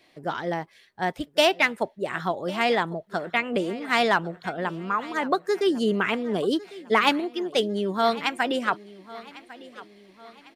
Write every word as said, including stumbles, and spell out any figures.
gọi là, ờ, thiết kế trang phục dạ hội, hay là một thợ trang điểm, hay là một thợ làm móng, hay bất cứ cái gì mà em nghĩ là em muốn kiếm tiền nhiều hơn, em phải đi học.